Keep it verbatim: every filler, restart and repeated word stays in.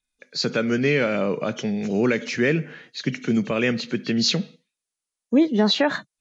ça t'a mené à, à ton rôle actuel. Est-ce que tu peux nous parler un petit peu de tes missions ? Oui, bien sûr.